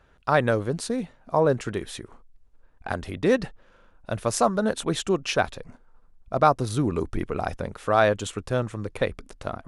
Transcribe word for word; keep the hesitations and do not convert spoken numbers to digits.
I know Vincy. I'll introduce you. And he did, and for some minutes we stood chatting. About the Zulu people, I think, for I had just returned from the Cape at the time.